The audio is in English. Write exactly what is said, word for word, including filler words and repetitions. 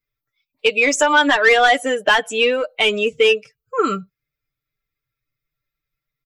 If you're someone that realizes that's you and you think, hmm,